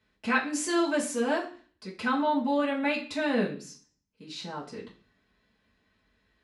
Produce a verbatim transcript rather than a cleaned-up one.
"Captain Silver, sir, to come on board and make terms," he shouted.